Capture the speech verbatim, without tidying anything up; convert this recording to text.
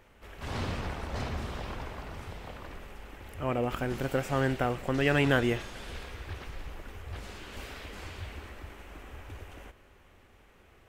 Ahora baja el retrasado mental, cuando ya no hay nadie.